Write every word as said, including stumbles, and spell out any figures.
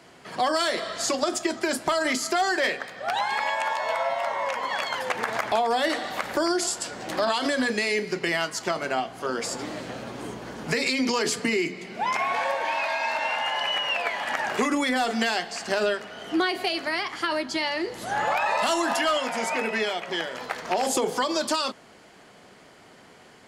All right, so let's get this party started. All right, first, or I'm gonna name the bands coming up first. The English Beat. Who do we have next, Heather? My favorite, Howard Jones. Howard Jones is gonna be up here. Also from the top.